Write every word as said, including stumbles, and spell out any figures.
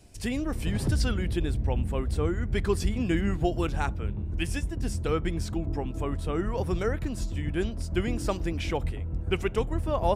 Steen refused to salute in his prom photo because he knew what would happen. This is the disturbing school prom photo of American students doing something shocking. The photographer asked